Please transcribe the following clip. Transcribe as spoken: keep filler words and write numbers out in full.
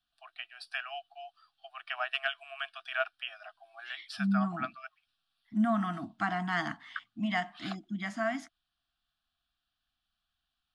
porque yo esté loco o porque vaya en algún momento a tirar piedra, como él se estaba No, burlando de mí. no, no, no, para nada. Mira, eh, tú ya sabes